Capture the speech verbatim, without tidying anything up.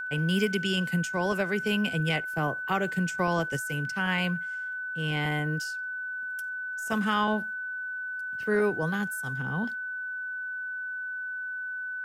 I needed to be in control of everything and yet felt out of control at the same time. And somehow through, well, not somehow,